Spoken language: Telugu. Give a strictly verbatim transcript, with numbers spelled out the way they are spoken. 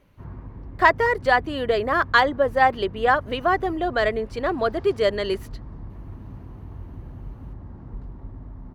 ఖతార్ జాతీయుడైన అల్ బజార్ లిబియా వివాదంలో మరణించిన మొదటి జర్నలిస్ట్.